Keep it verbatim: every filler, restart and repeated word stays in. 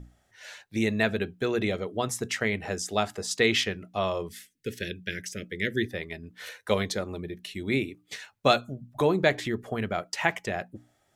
the inevitability of it once the train has left the station of the Fed backstopping everything and going to unlimited Q E. But going back to your point about tech debt,